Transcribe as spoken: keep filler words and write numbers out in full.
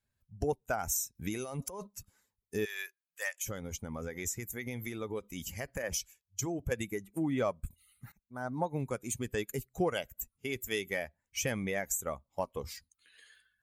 Bottas villantott, de sajnos nem az egész hétvégén villogott, így hetes, Joe pedig egy újabb, már magunkat ismételjük, egy korrekt hétvége, semmi extra, hatos.